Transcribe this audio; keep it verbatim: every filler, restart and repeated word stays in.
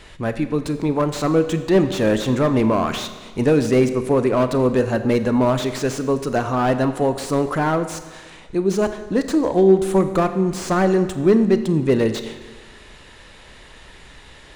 My people took me one summer to Dymchurch in Romney Marsh. In those days before the automobile had made the marsh accessible to the Hythe-on-Folkestone crowds, it was a little old, forgotten, silent, wind-bitten village